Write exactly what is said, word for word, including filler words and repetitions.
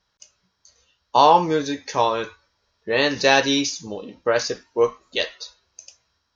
AllMusic called it "Granddaddy's most impressive work yet".